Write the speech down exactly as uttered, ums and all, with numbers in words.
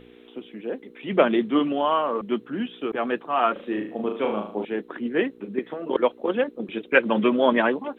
ce sujet. Et puis, ben, les deux mois de plus permettra à ces promoteurs d'un projet privé de défendre leur projet. Donc, j'espère que dans deux mois, on y arrivera.